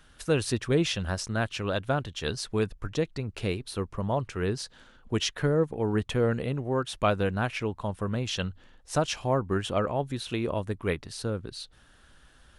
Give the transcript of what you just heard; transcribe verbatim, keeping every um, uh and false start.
Their situation has natural advantages with projecting capes or promontories which curve or return inwards by their natural conformation. Such harbors are obviously of the greatest service.